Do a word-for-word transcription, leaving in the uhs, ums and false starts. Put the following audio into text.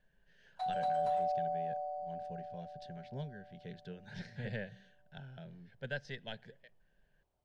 I don't know that he's going to be at one forty-five for too much longer if he keeps doing that. Yeah. um, but that's it. Like,